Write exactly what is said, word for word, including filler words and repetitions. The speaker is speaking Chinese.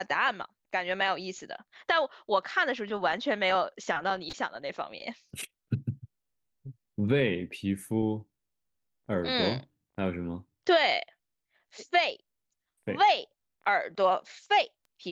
答案嘛，感觉蛮有意思的。但我看的时候就完全没有想到你想的那方面。胃、皮肤、耳朵、嗯、还有什么？对，肺、胃、耳朵、肺、皮